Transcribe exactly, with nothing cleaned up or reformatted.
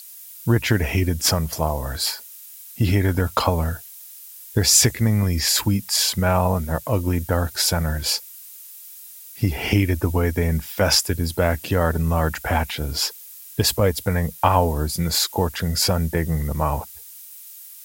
Richard hated sunflowers. He hated their color, their sickeningly sweet smell, and their ugly dark centers. He hated the way they infested his backyard in large patches, despite spending hours in the scorching sun digging them out.